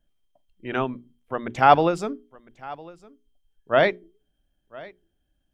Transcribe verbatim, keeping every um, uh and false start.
You know, from metabolism, from metabolism, right? Right?